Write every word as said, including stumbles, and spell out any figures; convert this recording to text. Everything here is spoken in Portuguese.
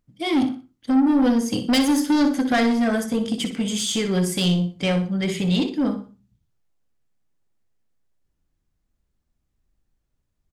É, são boas, assim. Mas as suas tatuagens, elas têm que tipo de estilo, assim? Tem algum definido?